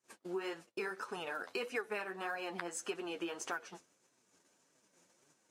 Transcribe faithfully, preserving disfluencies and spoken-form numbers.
with ear cleaner if your veterinarian has given you the instruction